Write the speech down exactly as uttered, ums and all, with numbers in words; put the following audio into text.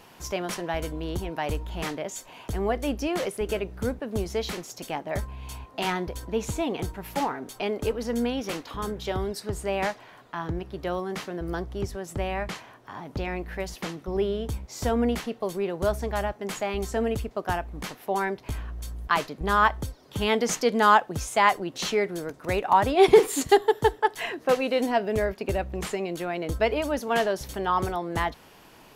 Stamos invited me, he invited Candace, and what they do is they get a group of musicians together and they sing and perform, and it was amazing. Tom Jones was there, uh, Mickey Dolenz from the Monkees was there, uh, Darren Criss from Glee, so many people. Rita Wilson got up and sang, so many people got up and performed. I did not. Candace did not. We sat, we cheered, we were a great audience, but we didn't have the nerve to get up and sing and join in. But it was one of those phenomenal magic